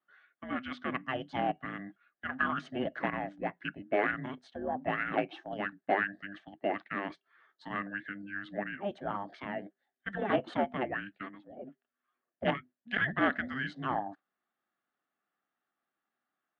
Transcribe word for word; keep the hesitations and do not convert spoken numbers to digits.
And that just kind of built up, and you know, very small cut of what people buy in that store, but it helps for like buying things for the podcast, so then we can use money elsewhere. So if you want to help us out that way, you can as well. But getting back into these new